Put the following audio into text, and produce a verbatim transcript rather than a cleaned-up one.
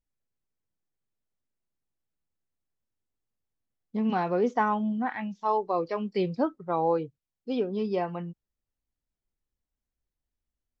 Nhưng mà bởi sao không? Nó ăn sâu vào trong tiềm thức rồi. Ví dụ như giờ mình